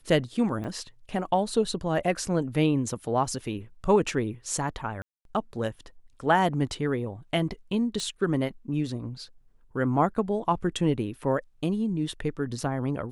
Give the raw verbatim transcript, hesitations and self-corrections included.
said humorist, can also supply excellent veins of philosophy, poetry, satire, uplift, glad material, and indiscriminate musings. Remarkable opportunity for any newspaper desiring a